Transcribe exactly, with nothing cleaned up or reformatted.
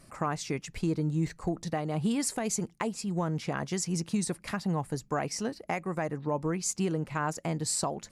Christchurch appeared in youth court today. Now, he is facing eighty-one charges. He's accused of cutting off his bracelet, aggravated robbery, stealing cars and assault.